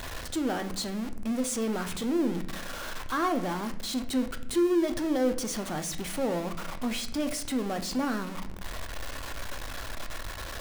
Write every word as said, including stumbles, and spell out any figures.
to luncheon in the same afternoon. Either she took too little notice of us before, or she takes too much now.